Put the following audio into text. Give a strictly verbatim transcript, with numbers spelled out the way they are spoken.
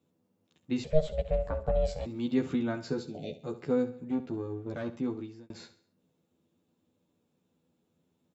Disputes between companies and media freelancers may occur due to a variety of reasons.